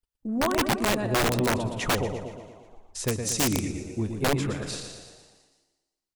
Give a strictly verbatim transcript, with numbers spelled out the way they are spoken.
Why did that want a lot of chalk? Said Celia with interest.